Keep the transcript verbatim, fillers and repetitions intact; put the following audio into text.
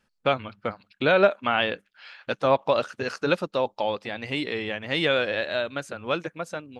فاهمك فاهمك لا لا مع التوقع اخت- اختلاف التوقعات. يعني هي يعني هي آه، مثلا والدك مثلا